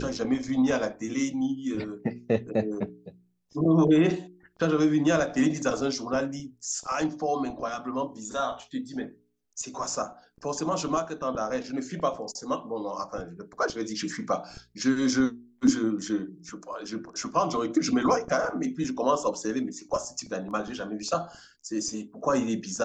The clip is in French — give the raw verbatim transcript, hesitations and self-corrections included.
n'as jamais vu ni à la télé, ni... Euh, euh, oui, tu n'as jamais vu ni à la télé, ni dans un journal, ni à une forme incroyablement bizarre. Tu te dis, mais c'est quoi ça? Forcément, je marque un temps d'arrêt. Je ne fuis pas forcément. Bon, non, enfin, pourquoi je vais dire que je ne fuis pas? Je, je, je, je, je, je, je prends du recul, je m'éloigne quand même, et puis je commence à observer, mais c'est quoi ce type d'animal? Je n'ai jamais vu ça. C'est, c'est, pourquoi il est bizarre?